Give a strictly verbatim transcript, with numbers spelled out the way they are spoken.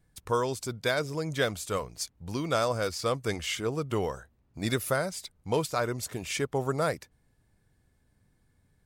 pearls to dazzling gemstones, Blue Nile has something she'll adore. Need it fast? Most items can ship overnight.